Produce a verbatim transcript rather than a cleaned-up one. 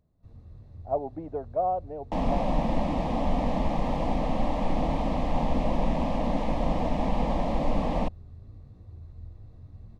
I will be their God, and they'll be mine.